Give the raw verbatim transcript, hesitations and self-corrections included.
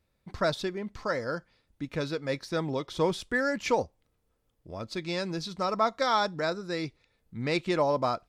impressive in prayer because it makes them look so spiritual. Once again, this is not about God. Rather, they make it all about